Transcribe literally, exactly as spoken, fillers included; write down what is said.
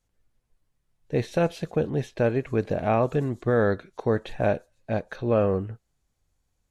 They subsequently studied with the Alban Berg Quartet at Cologne.